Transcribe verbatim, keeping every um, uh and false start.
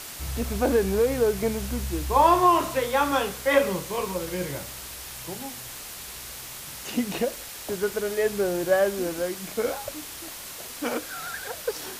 ¿Qué te pasa en el oído? Es que no escuches. ¿Cómo se llama el perro sordo de verga? ¿Cómo? Chica, te está troleando Durazno, ¿no?